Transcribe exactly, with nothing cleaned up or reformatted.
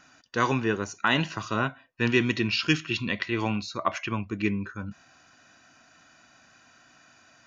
Darum wäre es einfacher, wenn wir mit den schriftlichen Erklärungen zur Abstimmung beginnen können.